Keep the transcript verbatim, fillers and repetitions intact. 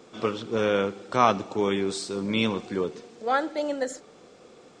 Par uh, kādu, ko jūs mīlat ļoti. One thing in this